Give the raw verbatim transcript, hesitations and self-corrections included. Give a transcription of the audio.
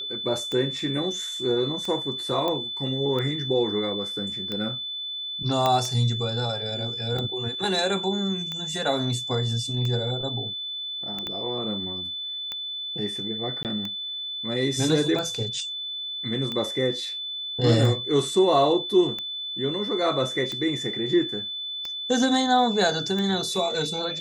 bastante, não, s- eh, não só futsal, como handball jogava bastante, entendeu? Nossa, handball é da hora. Eu era, eu era bom, né? Mano, eu era bom no geral, em esportes, assim, no geral, eu era bom. Ah, da hora, mano. Isso é bem bacana. Mas é Menos no de... basquete. menos basquete. Mano, É. eu sou alto e eu não jogava basquete bem, você acredita? Eu também não, viado. Eu também não. Eu sou, eu sou